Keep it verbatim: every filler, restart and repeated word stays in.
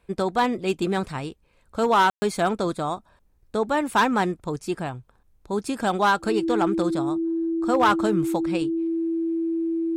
杜賓你點樣睇？佢話佢想到咗。杜賓反問蒲志強，蒲志強話佢亦都諗到咗。佢話佢唔服氣。